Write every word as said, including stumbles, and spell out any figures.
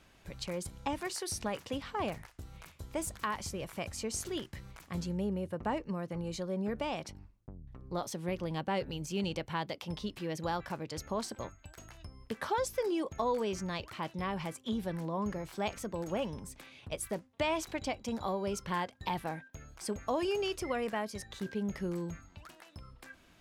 temperature is ever so slightly higher. This actually affects your sleep, and you may move about more than usual in your bed. Lots of wriggling about means you need a pad that can keep you as well covered as possible. Because the new Always Night Pad now has even longer flexible wings, it's the best protecting Always pad ever. So all you need to worry about is keeping cool.